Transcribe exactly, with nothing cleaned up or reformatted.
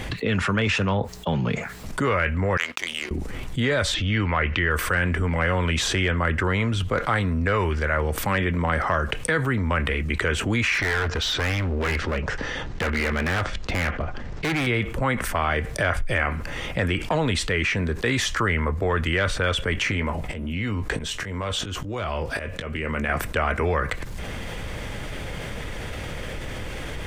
Informational only. Good morning to you. Yes, you, my dear friend, whom I only see in my dreams, but I know that I will find in my heart every Monday because we share the same wavelength. W M N F Tampa, eighty-eight point five F M, and the only station that they stream aboard the S S Bechimo. And you can stream us as well at W M N F dot org.